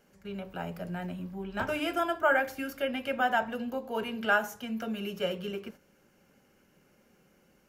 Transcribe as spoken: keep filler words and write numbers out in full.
Sunscreen apply करना नहीं भूलना। तो ये दोनों प्रोडक्ट्स यूज करने के बाद आप लोगों को कोरियन ग्लास स्किन तो मिल ही जाएगी, लेकिन